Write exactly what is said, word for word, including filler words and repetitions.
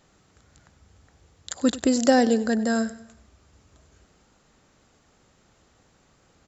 хоть пизда ли года